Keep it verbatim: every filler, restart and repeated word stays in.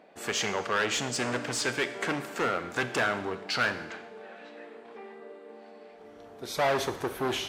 Fishing operations in the Pacific confirm the downward trend. The size of the fish